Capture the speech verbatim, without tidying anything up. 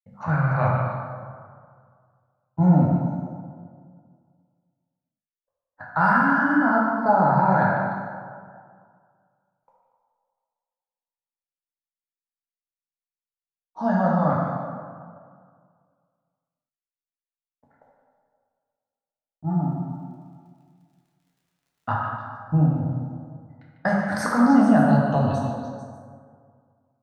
はいはいはい。うん。ああ、あった。はい。はいはいはい。うん。あ、うんうん。え、ふつかまえに上がったんですか？